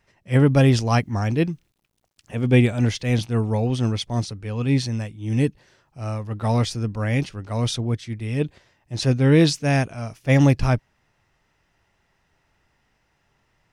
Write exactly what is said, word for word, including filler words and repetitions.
everybody's like-minded. Everybody understands their roles and responsibilities in that unit, uh, regardless of the branch, regardless of what you did. And so there is that uh, family type